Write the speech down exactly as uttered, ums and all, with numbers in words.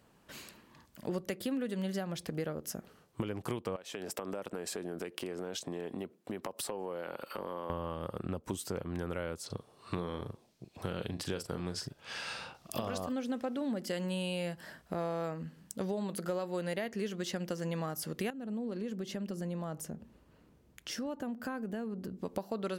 Вот таким людям нельзя масштабироваться. Блин, круто, вообще нестандартные сегодня такие, знаешь, не, не, не попсовые а напутствия, мне нравится. Ну, интересная мысль. Просто а... нужно подумать, а не э, в омут с головой нырять, лишь бы чем-то заниматься. Вот я нырнула, лишь бы чем-то заниматься. Чего там, как, да, по ходу